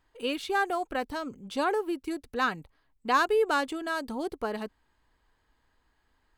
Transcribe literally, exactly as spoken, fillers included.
એશિયાનો પ્રથમ જળવિદ્યુત પ્લાન્ટ ડાબી બાજુના ધોધ પર